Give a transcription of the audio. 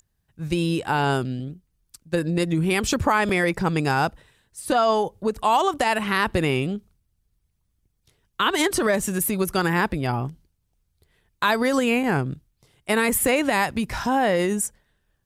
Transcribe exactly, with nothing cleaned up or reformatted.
the um, the New Hampshire primary coming up. So with all of that happening, I'm interested to see what's going to happen, y'all. I really am. And I say that because